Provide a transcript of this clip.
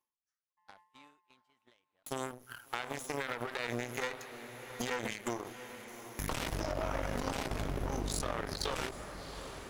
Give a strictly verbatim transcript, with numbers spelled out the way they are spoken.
A few inches later. Have you seen what I needed? Here we go. Oh, sorry, sorry.